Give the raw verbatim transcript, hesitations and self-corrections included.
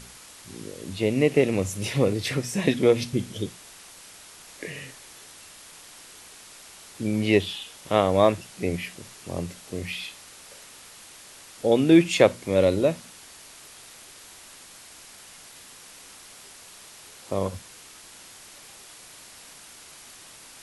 Cennet elması diyordu çok saçma bir şekilde. İncir. Ha mantıklıymış bu. Mantıklıymış. Onda üç yaptım herhalde. Tamam.